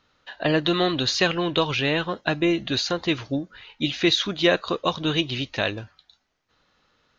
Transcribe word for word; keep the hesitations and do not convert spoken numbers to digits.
À la demande de Serlon d'Orgères, abbé de Saint-Évroult, il fait sous-diacre Orderic Vital.